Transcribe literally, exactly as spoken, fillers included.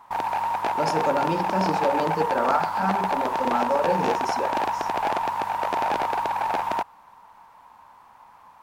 Los economistas usualmente trabajan como tomadores de decisiones.